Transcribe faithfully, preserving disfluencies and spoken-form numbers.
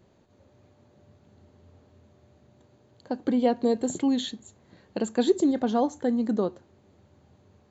как приятно это слышать расскажите мне пожалуйста анекдот